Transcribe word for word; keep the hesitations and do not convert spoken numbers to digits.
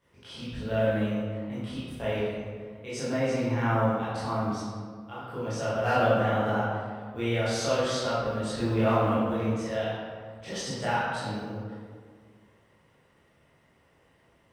keep learning and keep failing. It's amazing how at times I call myself an adult now that we are so stubborn as who we are. We're not willing to just adapt and